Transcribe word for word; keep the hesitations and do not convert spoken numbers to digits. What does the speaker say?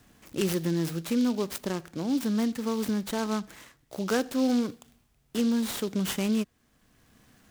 И за да не звучи много абстрактно, за мен това означава, когато имаш отношение